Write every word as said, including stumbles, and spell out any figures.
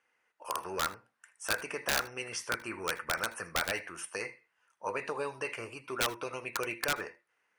Orduan, zatiketa administratiboek banatzen bagaituzte, hobeto geundeke egitura autonomikorik gabe?